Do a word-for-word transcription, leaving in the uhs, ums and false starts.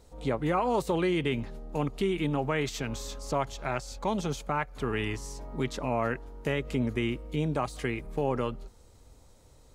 Yeah, we are also leading on key innovations such as conscious factories, which are taking the industry forward.